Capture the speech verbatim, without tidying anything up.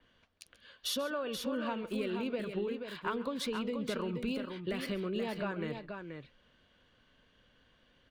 Solo el Fulham y el Liverpool han conseguido interrumpir la hegemonía Gunner.